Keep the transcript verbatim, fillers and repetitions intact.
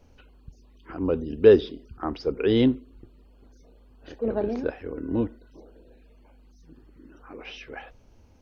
محمد الباجي عام سبعين. شكون غني؟ الساحي والموت. معرفتش واحد.